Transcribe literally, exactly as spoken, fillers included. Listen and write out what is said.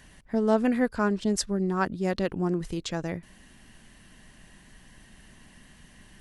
Her love and her conscience were not yet at one with each other.